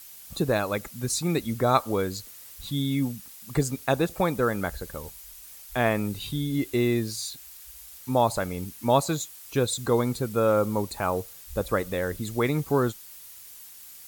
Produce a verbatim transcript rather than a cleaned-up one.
to that, like the scene that you got was he, because at this point they're in Mexico, and he is Moss. I mean, Moss is just going to the motel that's right there. He's waiting for his